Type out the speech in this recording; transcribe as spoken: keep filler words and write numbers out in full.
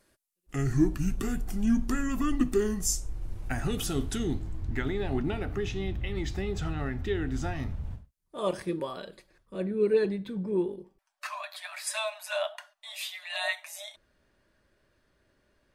I hope he packed a new pair of underpants. I hope so too. Galina would not appreciate any stains on our interior design. Archibald, are you ready to go? Put your thumbs up if you like the...